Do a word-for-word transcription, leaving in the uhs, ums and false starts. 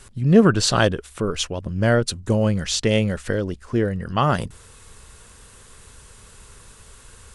You never decide at first while the merits of going or staying are fairly clear in your mind.